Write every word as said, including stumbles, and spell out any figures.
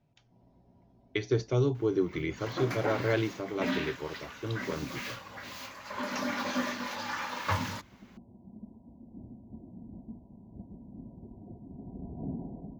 Este estado puede utilizarse para realizar la teleportación cuántica.